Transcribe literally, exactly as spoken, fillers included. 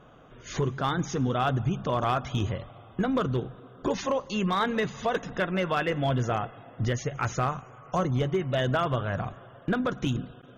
फुरकान से मुराद भी तौरात ही है। नंबर दो, कुफ्र और ईमान में फर्क करने वाले मौजज़ात जैसे असा और यदे बैदा वगैरह। नंबर तीन,